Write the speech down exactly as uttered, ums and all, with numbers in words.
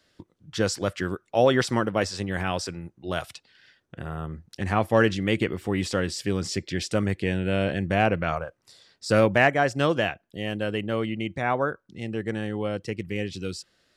just left your all your smart devices in your house and left? Um, and how far did you make it before you started feeling sick to your stomach and uh, and bad about it? So bad guys know that, and uh, they know you need power, and they're going to uh, take advantage of those